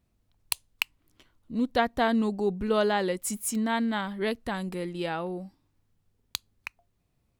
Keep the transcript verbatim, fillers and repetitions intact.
Nutata nogo blɔ la le titina na rectangeliawo.